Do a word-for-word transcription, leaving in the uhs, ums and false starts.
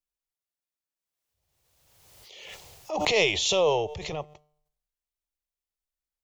Okay, so picking up